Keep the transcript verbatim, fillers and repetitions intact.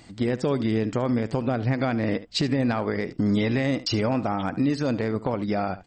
也做也专门通到香港的西南那位年龄前往的你说这个高丽啊，